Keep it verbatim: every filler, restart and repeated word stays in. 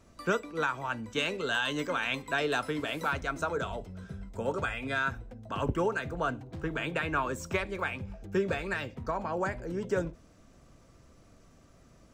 rất là hoành tráng lệ nha các bạn. Đây là phiên bản ba trăm sáu mươi độ của các bạn uh, bạo chúa này của mình, phiên bản Dino Escape nha các bạn. Phiên bản này có màu quát ở dưới chân.